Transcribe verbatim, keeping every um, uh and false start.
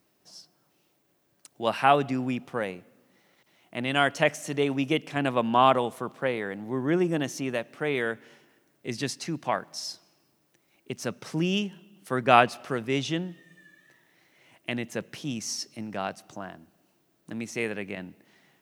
Well, how do we pray? And in our text today, we get kind of a model for prayer. And we're really going to see that prayer is just two parts. It's a plea for God's provision, and it's a peace in God's plan. Let me say that again.